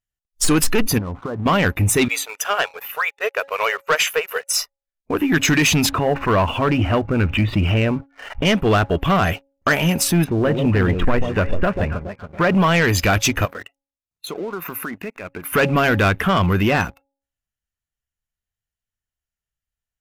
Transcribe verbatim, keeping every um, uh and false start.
So it's good to know Fred Meyer can save you some time with free pickup on all your fresh favorites. Whether your traditions call for a hearty helping of juicy ham, ample apple pie, or Aunt Sue's legendary twice-stuffed stuffing, Fred Meyer has got you covered. So order for free pickup at fred meyer dot com or the app.